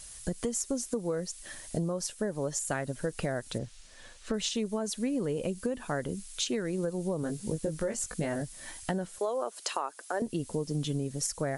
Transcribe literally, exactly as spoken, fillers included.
But this was the worst and most frivolous side of her character, for she was really a good-hearted, cheery little woman with a brisk manner and a flow of talk unequaled in Geneva Square.